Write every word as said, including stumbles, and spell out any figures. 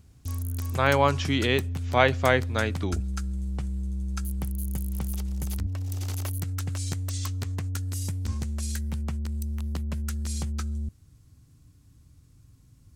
nine one three eight, five five nine two.